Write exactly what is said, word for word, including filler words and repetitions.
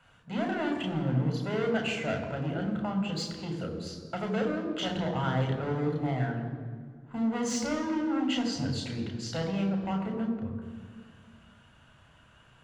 The other afternoon was very much struck by the unconscious pathos of a little gentle-eyed old man who was standing on Chestnut Street studying a pocket notebook.